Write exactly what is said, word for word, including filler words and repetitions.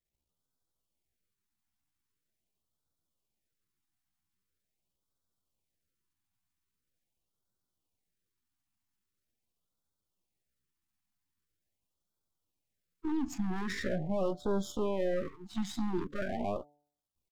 疫情的时候，就是就是你的